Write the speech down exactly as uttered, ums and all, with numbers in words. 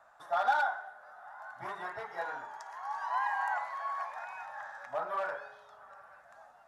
ಸ್ಥಾನ ಬಿಜೆಪಿ ಗೆಲ್ಲಲಿ. ಬಂಧುಗಳೇ,